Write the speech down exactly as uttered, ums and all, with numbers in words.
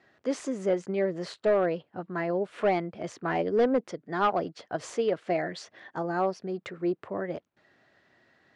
This is as near the story of my old friend as my limited knowledge of sea affairs allows me to report it.